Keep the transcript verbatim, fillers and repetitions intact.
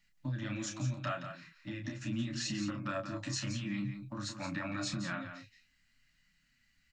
podríamos como tal eh, definir si en verdad lo que se mide corresponde a una señal